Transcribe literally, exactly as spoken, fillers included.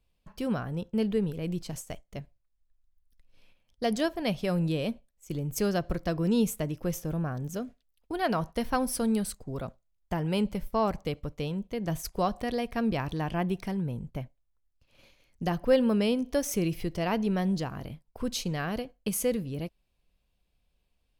umani nel duemiladiciassette. La giovane Hyun-ye, silenziosa protagonista di questo romanzo, una notte fa un sogno oscuro, talmente forte e potente da scuoterla e cambiarla radicalmente. Da quel momento si rifiuterà di mangiare, cucinare e servire